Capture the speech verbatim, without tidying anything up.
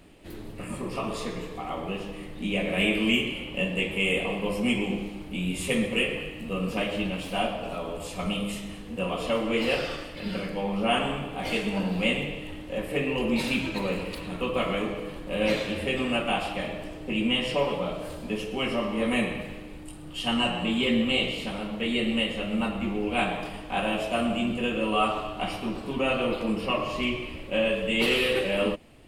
Reforçar les seves paraules i agrair-li de que el dos mil u i sempre hagin estat els amics de la Seu Vella recolzant aquest monument, fent-lo visible a tot arreu i fent una tasca primer sorda, després, òbviament, s'ha anat veient més, s'ha anat veient més, s'han anat divulgant. Ara estan dintre de l'estructura del consorci del